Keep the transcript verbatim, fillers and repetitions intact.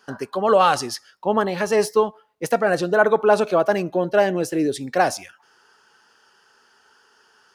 ¿Cómo lo haces? ¿Cómo manejas esto, esta planeación de largo plazo que va tan en contra de nuestra idiosincrasia?